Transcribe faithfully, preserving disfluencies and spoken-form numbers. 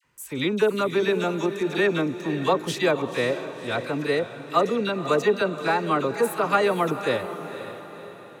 ಸಿಲಿಂಡರ್ನ ಬೆಲೆ ನಂಗ್ ಗೊತ್ತಿದ್ರೆ ನಂಗ್ ತುಂಬಾ ಖುಷಿ ಆಗುತ್ತೆ, ಯಾಕಂದ್ರೆ ಅದು ನನ್ ಬಜೆಟ್ ಅನ್ ಪ್ಲಾನ್ ಮಾಡೋಕೆ ಸಹಾಯ ಮಾಡುತ್ತೆ.